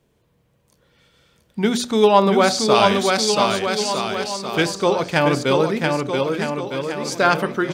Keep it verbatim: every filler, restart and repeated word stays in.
New school on the west side. On the west side. Fiscal accountability. Accountability. Staff appreciation.